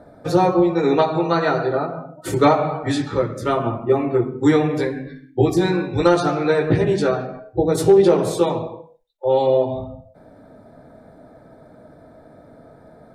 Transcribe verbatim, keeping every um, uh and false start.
구사하고 있는 음악뿐만이 아니라 국악, 뮤지컬, 드라마, 연극, 무용 등 모든 문화 장르의 팬이자 혹은 소비자로서 어...